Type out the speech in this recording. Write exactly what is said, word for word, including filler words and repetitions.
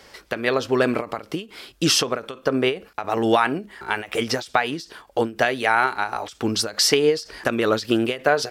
també les volem repartir i sobretot també avaluant en aquells espais on hi ha els punts d'accés, també les guinguetes,